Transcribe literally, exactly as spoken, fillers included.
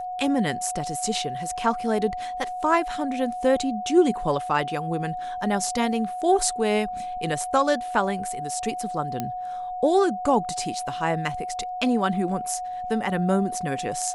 eminent statistician has calculated that five hundred thirty duly qualified young women are now standing foursquare in a stolid phalanx in the streets of London, all agog to teach the higher mathematics to anyone who wants them at a moment's notice.